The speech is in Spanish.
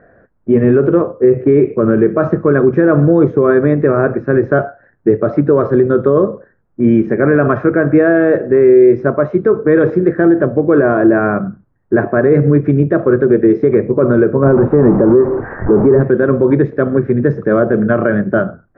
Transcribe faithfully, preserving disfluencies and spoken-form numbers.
Y en el otro es que cuando le pases con la cuchara muy suavemente vas a ver que sale sa despacito, va saliendo todo, y sacarle la mayor cantidad de, de zapallito, pero sin dejarle tampoco la, la, las paredes muy finitas, por esto que te decía, que después cuando le pongas el relleno y tal vez lo quieras apretar un poquito, si están muy finitas se te va a terminar reventando.